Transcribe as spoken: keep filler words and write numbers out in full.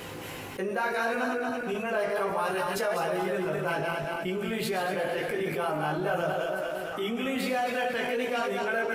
എന്താ കാരണം? നിങ്ങളൊക്കെ വരച്ച വരയിൽ നിന്നാൽ ഇംഗ്ലീഷുകാരുടെ ടെക്നിക്കാ നല്ലത്. ഇംഗ്ലീഷുകാരുടെ ടെക്നിക്കാ നിങ്ങളെ